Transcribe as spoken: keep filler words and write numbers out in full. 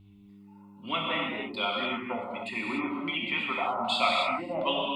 One thing that uh, really impressed me too, we were competing just with album sight.